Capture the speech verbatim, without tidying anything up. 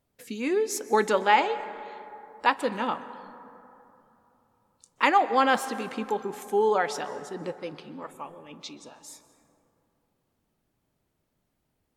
Refuse or delay, that's a no. I don't want us to be people who fool ourselves into thinking we're following Jesus.